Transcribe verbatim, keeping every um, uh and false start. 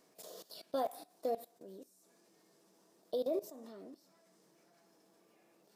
But there's Reese, Aiden sometimes,